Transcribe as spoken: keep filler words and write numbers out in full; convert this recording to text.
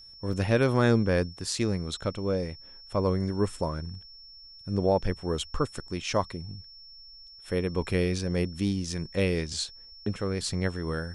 Over the head of my own bed, the ceiling was cut away, following the roofline, and the wallpaper was perfectly shocking. Faded bouquets that made V's and A's, interlacing everywhere.